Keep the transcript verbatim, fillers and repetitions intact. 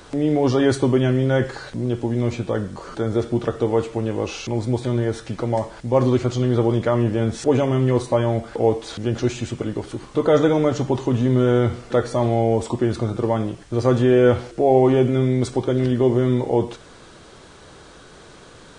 Mimo że jest to Beniaminek, nie powinno się tak ten zespół traktować, ponieważ no, wzmocniony jest kilkoma bardzo doświadczonymi zawodnikami, więc poziomem nie odstają od większości superligowców. Do każdego meczu podchodzimy tak samo skupieni, skoncentrowani. W zasadzie po jednym spotkaniu ligowym od